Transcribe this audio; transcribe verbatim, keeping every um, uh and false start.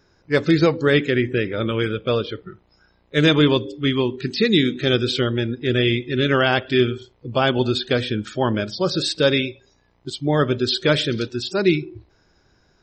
Yeah, please don't break anything on the way to the fellowship room. And then we will, we will continue kind of the sermon in a, an interactive Bible discussion format. It's less a study. It's more of a discussion, but the study